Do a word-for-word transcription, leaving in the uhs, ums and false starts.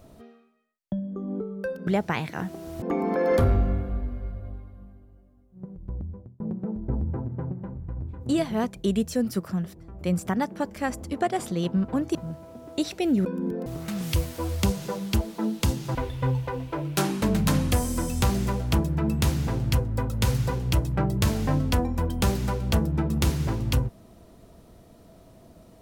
Julia Beira. Ihr hört Edition Zukunft, den Standard-Podcast über das Leben und die... Ich bin Julia.